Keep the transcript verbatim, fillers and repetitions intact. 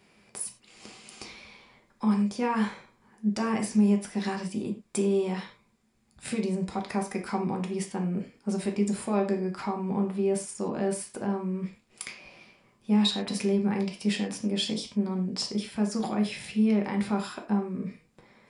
Und ja, da ist mir jetzt gerade die Idee für diesen Podcast gekommen und wie es dann, also für diese Folge gekommen und wie es so ist. Ähm, ja, schreibt das Leben eigentlich die schönsten Geschichten und ich versuche euch viel einfach ähm,